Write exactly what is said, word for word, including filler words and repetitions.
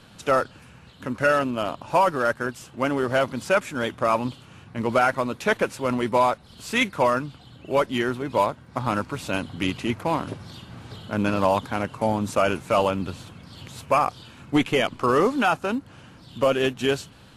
Start comparing the hog records when we were having conception rate problems and go back on the tickets when we bought seed corn, what years we bought one hundred percent B T corn. And then it all kind of coincided, fell into spot. We can't prove nothing, but it just